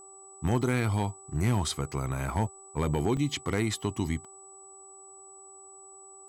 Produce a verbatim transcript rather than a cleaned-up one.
Modrého, neosvetleného, lebo vodič pre istotu vyp...